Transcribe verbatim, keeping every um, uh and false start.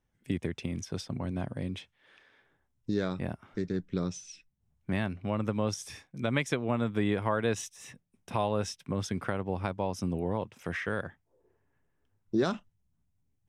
V thirteen, so somewhere in that range. Yeah, yeah. eight A plus. Man, one of the most, that makes it one of the hardest, tallest, most incredible high balls in the world, for sure. Yeah.